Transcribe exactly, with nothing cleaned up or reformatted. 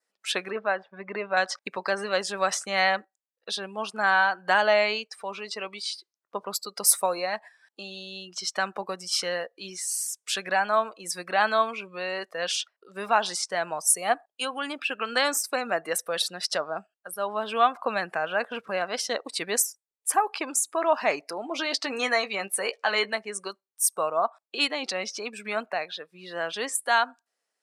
przegrywać, wygrywać i pokazywać, że właśnie, że można dalej tworzyć, robić po prostu to swoje i gdzieś tam pogodzić się i z przegraną, i z wygraną, żeby też wyważyć te emocje. I ogólnie przeglądając twoje media społecznościowe, zauważyłam w komentarzach, że pojawia się u ciebie całkiem sporo hejtu, może jeszcze nie najwięcej, ale jednak jest go sporo i najczęściej brzmi on tak, że wizażysta